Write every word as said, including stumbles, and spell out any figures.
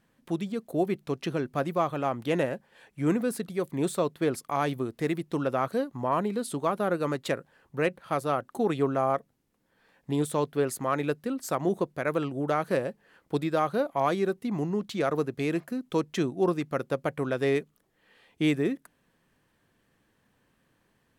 புதிய கோவிட் தொற்றுகள் பதிவாகலாம் என university of new south Wales ஆய்வு தெரிவித்துள்ளதாக மாநில சுகாதார அமைச்சர் பிரெட் ஹசார்ட் கூறியுள்ளார். நியூ சவுத் வேல்ஸ் மாநிலத்தில் சமூக பரவல் ஊடாக புதிதாக ஆயிரத்தி முன்னூற்றி அறுபது பேருக்கு தொற்று உறுதிப்படுத்தப்பட்டுள்ளது. இது